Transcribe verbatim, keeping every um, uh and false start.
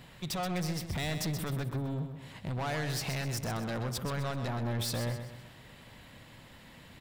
Your tongue as he's panting from the goo. And why are his hands down there? What's going on down there, sir?